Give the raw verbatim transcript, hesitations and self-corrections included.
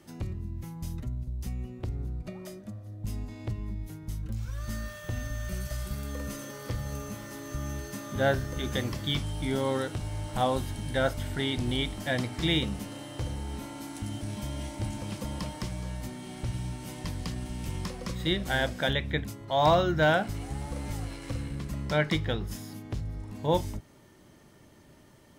Thus you can keep your house dust free, neat and clean. See, I have collected all the particles. Hope